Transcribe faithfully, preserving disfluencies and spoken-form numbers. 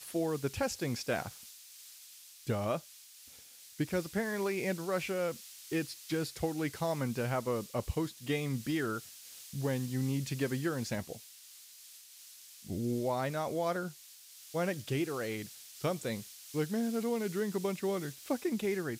for the testing staff. Duh. Because apparently in Russia, it's just totally common to have a, a post-game beer when you need to give a urine sample. Why not water? Why not Gatorade? Something. Like, man, I don't want to drink a bunch of water. Fucking Gatorade.